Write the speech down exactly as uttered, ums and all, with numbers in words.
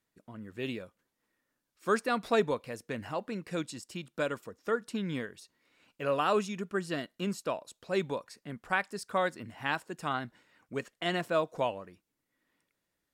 on your video. First Down Playbook has been helping coaches teach better for thirteen years. It allows you to present installs, playbooks, and practice cards in half the time with N F L quality.